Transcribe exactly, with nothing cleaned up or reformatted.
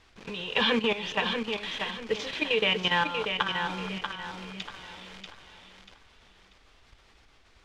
me on here, so on here, so this is for you, Danielle. This is for you, Danielle. Um, um,